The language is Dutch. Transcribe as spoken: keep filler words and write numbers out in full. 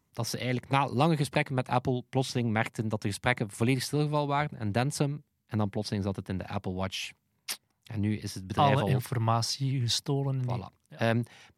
dat ze eigenlijk na lange gesprekken met Apple plotseling merkten dat de gesprekken volledig stilgevallen waren en then some, en dan plotseling zat het in de Apple Watch. En nu is het bedrijf alle al... informatie gestolen. Voilà. Ja. Um,